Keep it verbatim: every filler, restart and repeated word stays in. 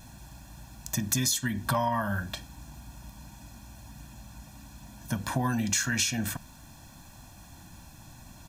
to disregard the poor nutrition from